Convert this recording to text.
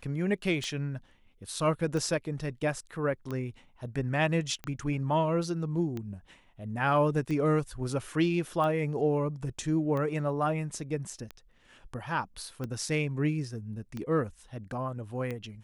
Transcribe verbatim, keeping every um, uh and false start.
Communication, if Sarka the Second had guessed correctly, had been managed between Mars and the Moon, and now that the Earth was a free-flying orb, the two were in alliance against it, perhaps for the same reason that the Earth had gone a-voyaging.